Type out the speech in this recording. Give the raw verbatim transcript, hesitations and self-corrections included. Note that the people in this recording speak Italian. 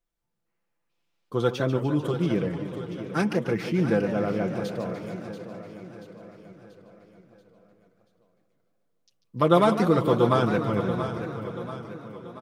Cosa ci hanno voluto dire, anche a prescindere dalla realtà storica. Vado avanti con la tua domanda e poi la domanda.